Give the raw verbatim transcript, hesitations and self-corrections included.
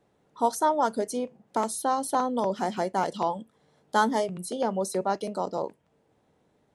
學生話佢知白沙山路係喺大棠，但係唔知有冇小巴經嗰度